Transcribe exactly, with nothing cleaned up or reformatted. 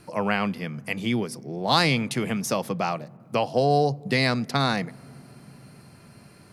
around him, and he was lying to himself about it the whole damn time.